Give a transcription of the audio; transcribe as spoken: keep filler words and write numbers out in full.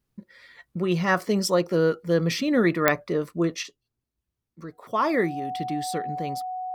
we have things like the, the machinery directive, which require you to do certain things